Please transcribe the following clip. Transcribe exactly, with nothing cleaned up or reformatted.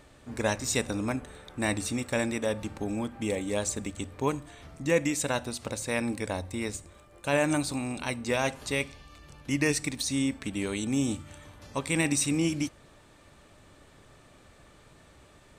gratis ya teman-teman. Nah, di sini kalian tidak dipungut biaya sedikit pun, jadi seratus persen gratis. Kalian langsung aja cek di deskripsi video ini. Oke, nah di sini di